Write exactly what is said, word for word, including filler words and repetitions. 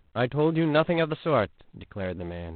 "I told you nothing of the sort," declared the man.